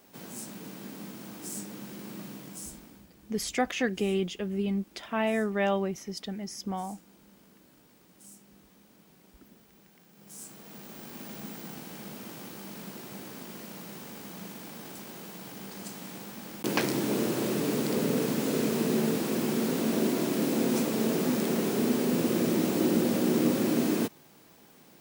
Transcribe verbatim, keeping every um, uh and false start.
The structure gauge of the entire railway system is small.